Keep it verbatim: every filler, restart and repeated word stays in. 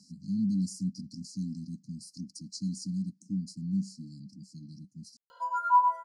Ambele sunt într-un fel de reconstrucție. Ce înseamnă cum să nu fie într-un fel de reconstrucție.